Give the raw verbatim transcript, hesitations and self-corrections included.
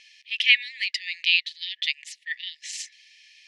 He came only to engage lodgings for us.